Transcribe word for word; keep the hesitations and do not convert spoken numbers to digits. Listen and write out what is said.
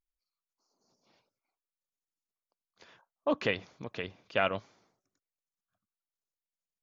Ok, ok, chiaro.